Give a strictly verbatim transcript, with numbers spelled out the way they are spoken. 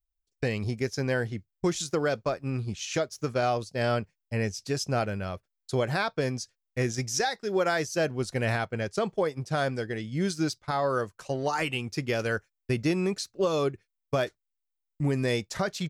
thing. He gets in there, he pushes the red button, he shuts the valves down, and it's just not enough. So what happens is exactly what I said was going to happen. At some point in time, they're going to use this power of colliding together. They didn't explode, but when they touch each